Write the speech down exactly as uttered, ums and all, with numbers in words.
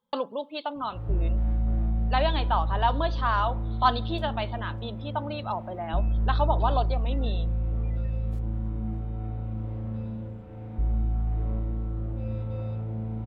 สรุปลูกพี่ต้องนอนพื้นแล้วยังไงต่อคะแล้วเมื่อเช้าตอนนี้พี่จะไปสนามบินพี่ต้องรีบออกไปแล้วแล้วเขาบอกว่ารถยังไม่มี